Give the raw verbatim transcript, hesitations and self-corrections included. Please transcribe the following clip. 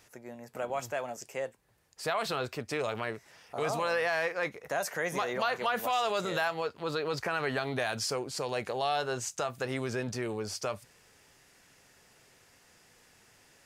The Goonies, but I watched that when I was a kid. See, I watched it when I was a kid too. Like my, it was oh, one of the yeah, like that's crazy. My that my, my father wasn't that was was was kind of a young dad, so so like a lot of the stuff that he was into was stuff